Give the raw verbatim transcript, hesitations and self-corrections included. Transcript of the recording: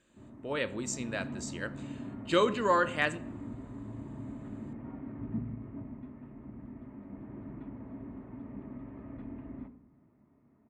Boy, have we seen that this year. Joe Girard hasn't...